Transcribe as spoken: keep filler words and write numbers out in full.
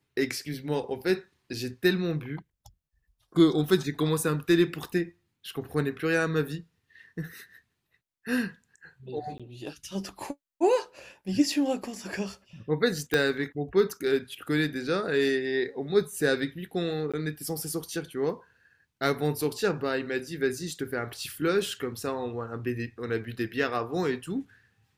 Excuse-moi, en fait, j'ai tellement bu que en fait j'ai commencé à me téléporter. Je comprenais plus rien à ma vie. Mais, En, mais attends, quoi? Mais qu'est-ce que tu me racontes encore? en fait, j'étais avec mon pote, que tu le connais déjà, et en mode c'est avec lui qu'on on était censé sortir, tu vois. Avant de sortir, bah il m'a dit vas-y, je te fais un petit flush, comme ça on, a bu des, on a bu des bières avant et tout.